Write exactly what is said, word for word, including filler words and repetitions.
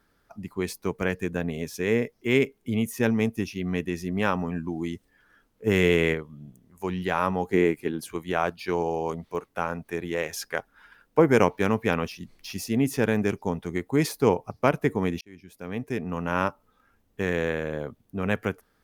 di questo prete danese e inizialmente ci immedesimiamo in lui e vogliamo che, che il suo viaggio importante riesca. Poi però piano piano ci, ci si inizia a rendere conto che questo, a parte come dicevi giustamente, non ha eh, non è praticamente